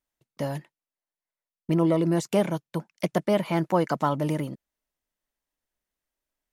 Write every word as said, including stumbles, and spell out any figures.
tyttöön. Minulle oli myös kerrottu, että perheen poika palveli rintamalla.